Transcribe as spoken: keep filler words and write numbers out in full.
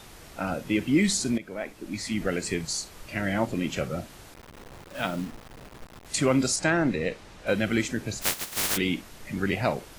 uh, the abuse and neglect that we see relatives carry out on each other, um, to understand it, an evolutionary perspective really, can really help.